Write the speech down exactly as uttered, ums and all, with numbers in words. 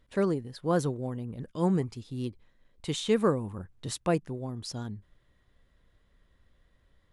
Surely this was a warning, an omen to heed, to shiver over despite the warm sun.